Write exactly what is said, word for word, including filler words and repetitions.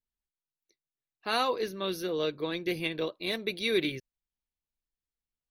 How is Mozilla going to handle ambiguities?